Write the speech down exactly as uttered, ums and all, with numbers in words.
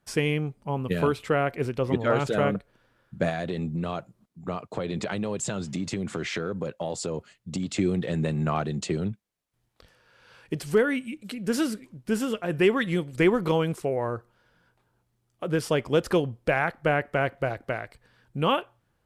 same on the yeah. first track as it does on Guitar the last track. Bad and not not quite into. I know it sounds detuned for sure, but also detuned and then not in tune. It's very. This is this is they were you they were going for this like let's go back back back back back. Not